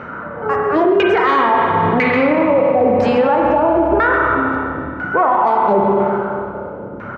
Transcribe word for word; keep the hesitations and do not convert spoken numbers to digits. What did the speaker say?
I, I need to ask, do you, do you like dogs now? Well, I, I